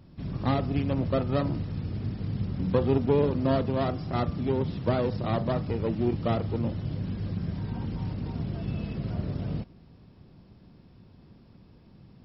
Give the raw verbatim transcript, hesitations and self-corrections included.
हाज़रीन मुकर्रम, बुजुर्गों, नौजवान साथियों, सिपाह साहबा के गयूर कारकुनों,